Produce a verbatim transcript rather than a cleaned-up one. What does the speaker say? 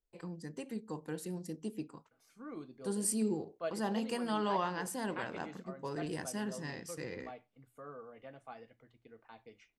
que es un científico, pero sí es un científico. Entonces sí, o sea, no es que no lo van a hacer, ¿verdad? Porque podría hacerse. Se...